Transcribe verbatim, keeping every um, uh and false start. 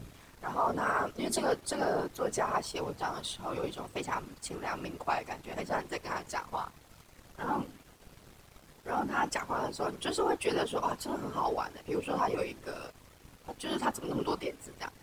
然后呢，因为这个这个作家写文章的时候有一种非常清凉明快的感觉，很像你在跟他讲话。然后，然后他讲话的时候，你就是会觉得说啊，真的很好玩的。比如说他有一个，就是他怎么那么多点子这样。